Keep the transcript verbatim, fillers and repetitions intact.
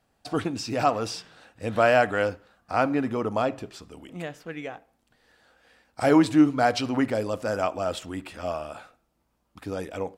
aspirin and Cialis and Viagra, I'm going to go to my tips of the week. Yes, what do you got? I always do match of the week. I left that out last week uh, because I, I don't